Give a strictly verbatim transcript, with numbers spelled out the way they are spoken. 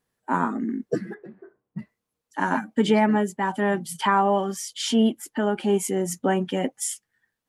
um, uh, pajamas, bathrobes, towels, sheets, pillowcases, blankets,